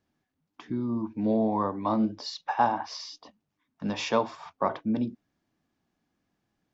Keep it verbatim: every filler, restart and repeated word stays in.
Two more months passed, and the shelf brought many